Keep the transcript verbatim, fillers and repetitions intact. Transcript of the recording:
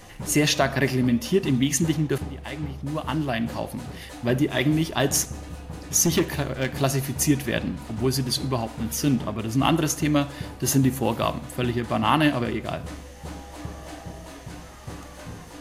sehr stark reglementiert. Im Wesentlichen dürfen die eigentlich nur Anleihen kaufen, weil die eigentlich als sicher klassifiziert werden, obwohl sie das überhaupt nicht sind. Aber das ist ein anderes Thema, das sind die Vorgaben. Völlige Banane, aber egal.